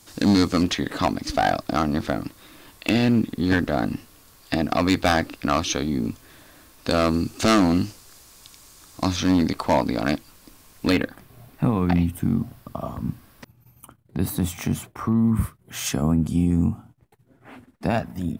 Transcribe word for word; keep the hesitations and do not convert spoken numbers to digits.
then move them to your comics file on your phone, and you're done. And I'll be back and I'll show you the um, phone. I'll show you the quality on it later. Hello YouTube. Um, this is just proof showing you that the